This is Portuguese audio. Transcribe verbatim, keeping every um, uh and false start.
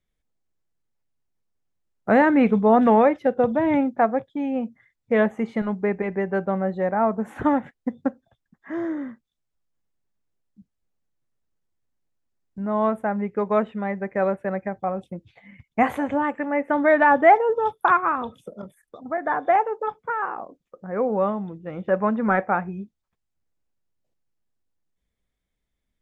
Oi, amigo, boa noite. Eu tô bem. Tava aqui eu assistindo o B B B da Dona Geralda, sabe? Nossa, amigo, eu gosto mais daquela cena que ela fala assim: essas lágrimas são verdadeiras ou falsas? São verdadeiras ou falsas? Eu amo, gente. É bom demais para rir.